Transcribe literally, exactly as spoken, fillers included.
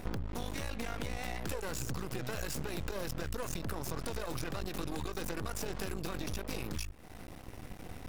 uwielbiam je. Teraz w grupie P S B i P S B Profi komfortowe ogrzewanie podłogowe Thermacell Therm dwadzieścia pięć.